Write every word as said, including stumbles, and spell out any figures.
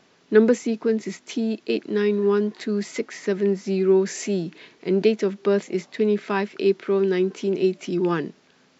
Number sequence IS T eight nine one two six seven Zero C and Date of birth IS twenty five April nineteen Eighty One.